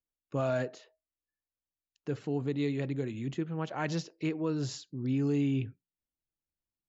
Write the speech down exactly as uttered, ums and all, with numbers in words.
but the full video you had to go to YouTube and watch. I just, it was really